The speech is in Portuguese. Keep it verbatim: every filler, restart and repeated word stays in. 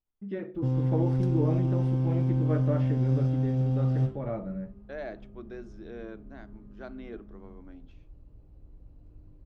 Porque tu, tu falou fim do ano, então suponho que tu vai estar chegando aqui dentro da temporada, né? É, tipo, dez... é, né, janeiro, provavelmente.